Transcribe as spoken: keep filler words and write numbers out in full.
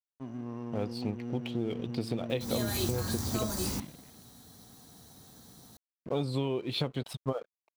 Ja, das sind gute, das sind echt ambitionierte Ziele. Also, ich habe jetzt mal